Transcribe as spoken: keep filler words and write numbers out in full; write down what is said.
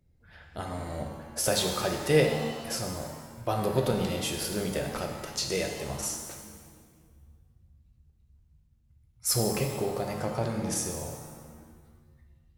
あのスタジオ借りてそのバンドごとに練習するみたいな形でやってます。そう、結構お金かかるんですよ。